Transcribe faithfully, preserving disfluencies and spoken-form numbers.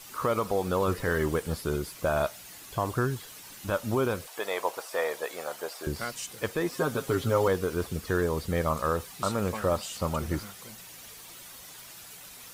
credible military witnesses that Tom Cruise that would have been able to say that, you know, this is, if they said that there's no way that this material is made on Earth, I'm going to trust someone who's